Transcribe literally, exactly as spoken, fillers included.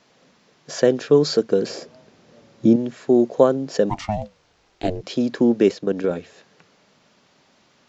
Central Circus Yin Foh Kuan Cemetery and T two Basement Drive